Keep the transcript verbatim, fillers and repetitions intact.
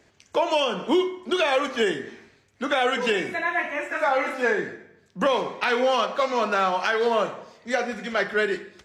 Come on. Ooh, look at Aruche. Look at Aruche. Look at Aruche. Bro, I won. Come on now. I won. You guys need to give my credit.